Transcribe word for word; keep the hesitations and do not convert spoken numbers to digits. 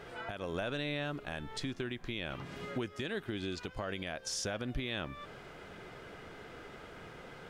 at eleven A M and two thirty P M, with dinner cruises departing at seven P M